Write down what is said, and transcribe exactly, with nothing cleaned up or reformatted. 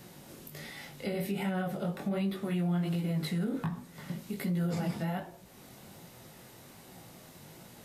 If you have a point where you want to get into, you can do it like that.